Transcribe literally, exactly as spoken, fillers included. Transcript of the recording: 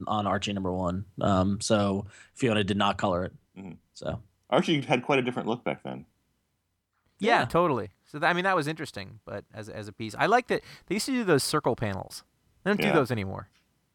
on Archie number one. Um, so Fiona did not color it. Mm-hmm. So Archie had quite a different look back then. Yeah, yeah. totally. So that, I mean, that was interesting, but as as a piece, I like that they used to do those circle panels. They don't yeah. do those anymore.